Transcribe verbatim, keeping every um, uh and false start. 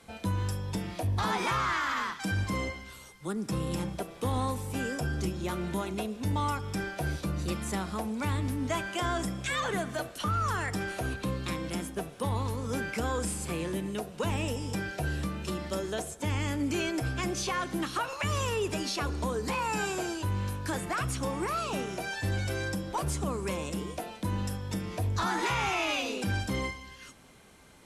Hola! One day at the ball field, a young boy named Mark hits a home run that goes out of the park. And as the ball goes sailing away, people are standing and shouting, hooray! They shout, ole! 'Cause that's hooray! What's hooray?